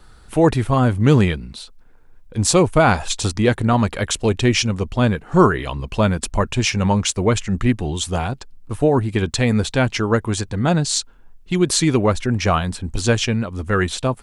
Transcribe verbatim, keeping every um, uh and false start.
forty-five millions. And so fast does the economic exploitation of the planet hurry on the planet's partition amongst the Western peoples that, before he could attain the stature requisite to menace, he would see the Western giants in possession of the very stuff